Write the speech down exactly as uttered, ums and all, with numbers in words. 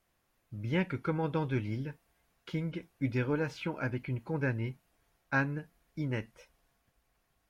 Bien que commandant de l'île, King eut des relations avec une condamnée, Anne Inett.